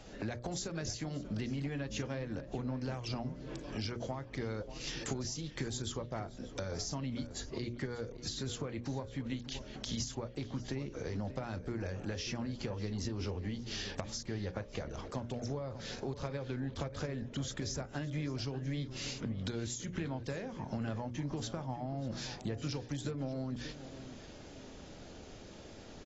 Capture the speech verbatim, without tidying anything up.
la consommation des milieux naturels au nom de l'argent, je crois qu'il faut aussi que ce ne soit pas euh, sans limite et que ce soit les pouvoirs publics qui soient écoutés et non pas un peu la, la chienlit qui est organisée aujourd'hui parce qu'il n'y a pas de cadre. Quand on voit au travers de l'Ultra Trail tout ce que ça induit aujourd'hui de supplémentaires, on invente une course par an, il y a toujours plus de monde.